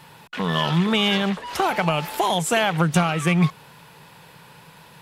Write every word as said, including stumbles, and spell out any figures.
Oh man, talk about false advertising.